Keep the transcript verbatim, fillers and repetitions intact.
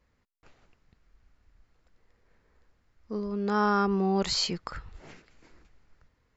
луна морсик